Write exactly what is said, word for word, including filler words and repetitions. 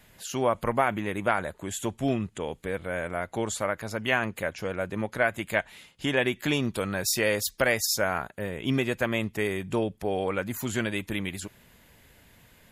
Sua probabile rivale a questo punto per la corsa alla Casa Bianca, cioè la democratica Hillary Clinton, si è espressa eh, immediatamente dopo la diffusione dei primi risultati.